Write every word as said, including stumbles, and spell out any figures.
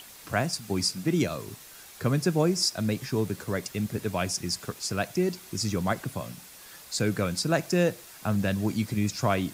press voice and video. Come into voice and make sure the correct input device is selected. This is your microphone. So go and select it, and then what you can do is try